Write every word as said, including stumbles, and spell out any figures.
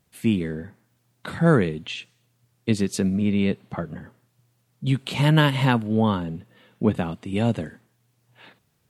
fear. Courage is its immediate partner. You cannot have one without the other.